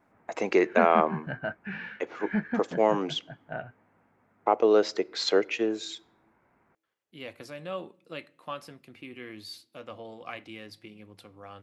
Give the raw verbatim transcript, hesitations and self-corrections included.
I think it um, it performs probabilistic searches. Yeah, because I know like quantum computers, uh, the whole idea is being able to run